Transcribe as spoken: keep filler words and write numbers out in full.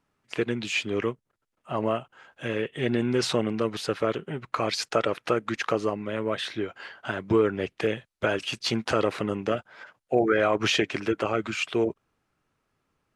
Senin düşünüyorum. Ama e, eninde sonunda bu sefer e, karşı tarafta güç kazanmaya başlıyor. Yani bu örnekte belki Çin tarafının da o veya bu şekilde daha güçlü